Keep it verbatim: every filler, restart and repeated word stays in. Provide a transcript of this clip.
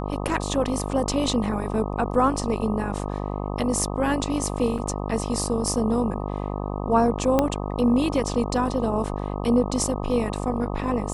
He cut short his flirtation, however, abruptly enough, and sprang to his feet as he saw Sir Norman, while George immediately darted off and disappeared from the palace.